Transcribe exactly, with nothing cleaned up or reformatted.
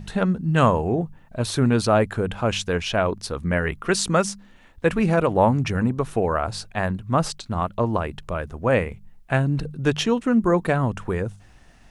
him know, as soon as I could hush their shouts of Merry Christmas, that we had a long journey before us and must not alight by the way. And the children broke out with,